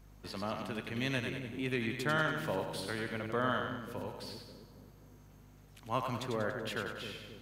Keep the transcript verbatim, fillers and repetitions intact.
out into the community. Either you turn, folks, or you're going to burn, folks. Welcome to our church.